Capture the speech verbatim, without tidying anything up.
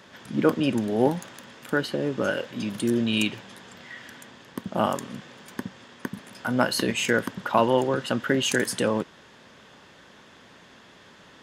you don't need wool per se, but you do need, um, I'm not so sure if cobble works. I'm pretty sure it still